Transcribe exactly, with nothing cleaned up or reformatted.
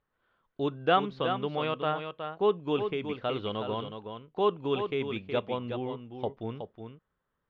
উদ্দাম চন্দুময়তা ক'ত গ'ল সেই বিশাল জনগণ, ক'ত গ'ল সেই বিজ্ঞাপনবোৰ সপোন?